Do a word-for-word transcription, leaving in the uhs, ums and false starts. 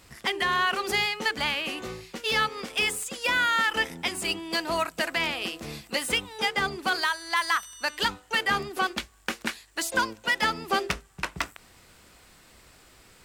En daarom zijn we blij. Jan is jarig en zingen hoort erbij. We zingen dan van la la la. We klappen dan van. We stampen dan van.